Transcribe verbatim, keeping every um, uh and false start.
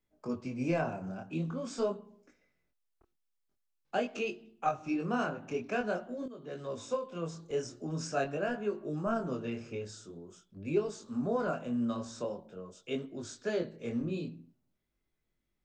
cotidiana. Incluso hay que afirmar que cada uno de nosotros es un sagrario humano de Jesús. Dios mora en nosotros, en usted, en mí.